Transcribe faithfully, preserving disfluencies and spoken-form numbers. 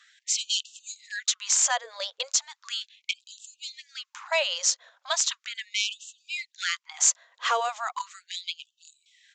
So that for her to be suddenly, intimately, and overwhelmingly praised must have been a matter for mere gladness, however overwhelming it were.